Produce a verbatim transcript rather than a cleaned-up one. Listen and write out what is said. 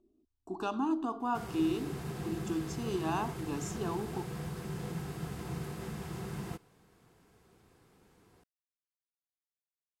Kukamatwa kwake kulichochea ghasia huko